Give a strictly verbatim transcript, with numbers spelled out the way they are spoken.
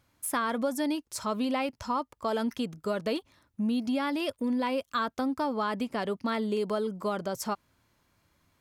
सार्वजनिक छविलाई थप कलङ्कित गर्दै मिडियाले उनलाई आतङ्कवादीका रूपमा लेबल गर्दछ।